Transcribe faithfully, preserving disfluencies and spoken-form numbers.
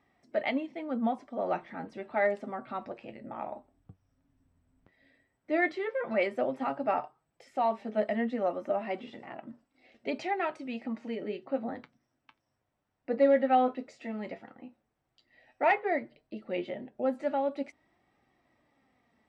but anything with multiple electrons requires a more complicated model. There are two different ways that we'll talk about to solve for the energy levels of a hydrogen atom. They turn out to be completely equivalent, but they were developed extremely differently. Rydberg equation was developed ex